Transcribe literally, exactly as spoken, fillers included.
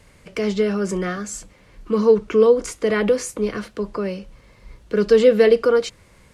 každého z nás mohou tlouct radostně a v pokoji, protože velikonoční